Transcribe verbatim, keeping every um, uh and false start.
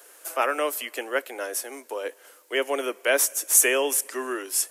I don't know if you can recognize him, but we have one of the best sales gurus